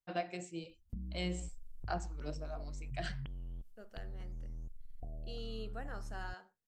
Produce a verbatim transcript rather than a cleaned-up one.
La verdad que sí, es asombrosa la música. Totalmente. Y bueno, o sea,